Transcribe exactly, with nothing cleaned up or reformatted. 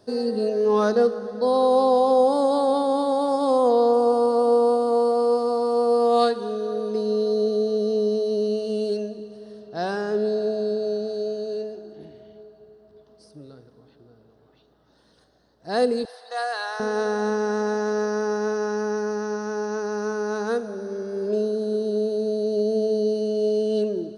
ولا الضالين آمين. بسم الله الرحمن الرحيم. ألف لام ميم.